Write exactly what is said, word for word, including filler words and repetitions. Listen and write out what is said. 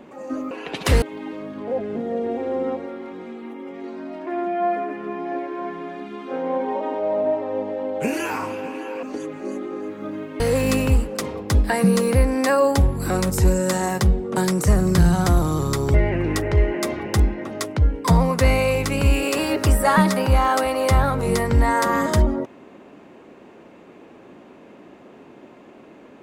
I didn't know how to laugh until now. Oh baby, pisate ya weni na mbirana.